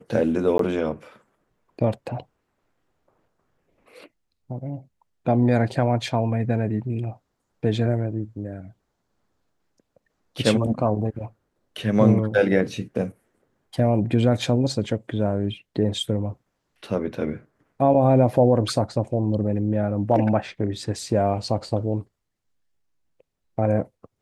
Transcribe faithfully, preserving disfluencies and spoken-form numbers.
Telli doğru cevap. Dört tel. Abi, ben bir ara keman çalmayı denediydim de. Beceremediydim yani. İçimde Keman, kaldıydı. keman Hmm. güzel gerçekten. Keman güzel çalınırsa çok güzel bir enstrüman. Tabii tabii. Ama hala favorim saksafondur benim yani. Bambaşka bir ses ya saksafon. Hani